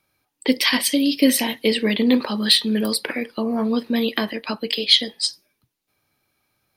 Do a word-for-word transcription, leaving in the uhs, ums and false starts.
The Tessaly Gazette is written and published in Middlesbrough, along with many other publications.